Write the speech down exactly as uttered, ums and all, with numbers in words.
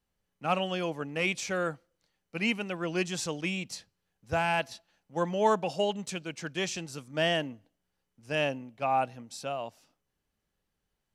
not only over nature, but even the religious elite that were more beholden to the traditions of men than God himself.